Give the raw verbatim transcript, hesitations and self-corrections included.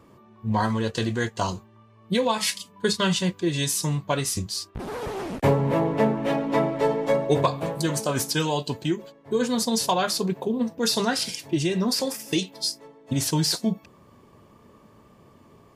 o mármore até libertá-lo. E eu acho que personagens de R P G são parecidos. Opa, eu Gustavo Estrela, Autopio, e hoje nós vamos falar sobre como personagens de R P G não são feitos, eles são esculpidos.